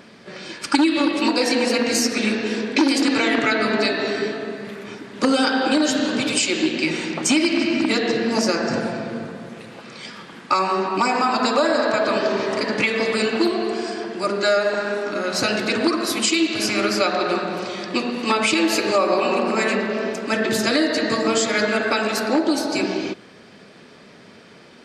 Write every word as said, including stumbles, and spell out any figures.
В книгу в магазине записывали, если брали продукты. Было не на что купить учебники. Девять лет назад. А моя мама добавила потом, когда приехала в военком, города Санкт-Петербурга, с учением по северо-западу. Ну, мы общаемся, глава, он мне говорит: Мария, представляете, был в вашей родной Архангельской области